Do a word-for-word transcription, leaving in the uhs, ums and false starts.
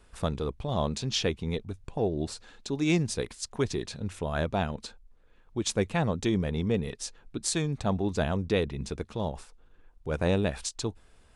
under the plant and shaking it with poles till the insects quit it and fly about, which they cannot do many minutes, but soon tumble down dead into the cloth, where they are left till